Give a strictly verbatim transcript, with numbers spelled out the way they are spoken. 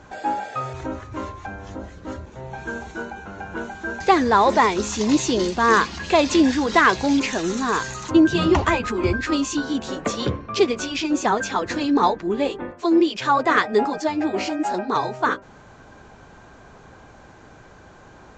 但老板醒醒吧，该进入大工程了。今天用爱主人吹吸一体机，这个机身小巧，吹毛不累，风力超大，能够钻入深层毛发。